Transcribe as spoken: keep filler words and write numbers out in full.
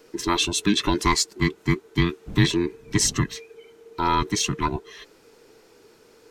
International Speech Contest, the, the, the Division District, uh, district level.